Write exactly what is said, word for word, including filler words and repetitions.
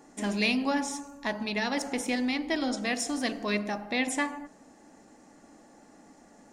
esas lenguas, admiraba especialmente los versos del poeta persa